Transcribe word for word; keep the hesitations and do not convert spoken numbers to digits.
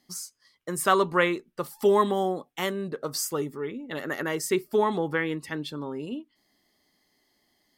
and celebrate the formal end of slavery, and, and, and I say formal very intentionally,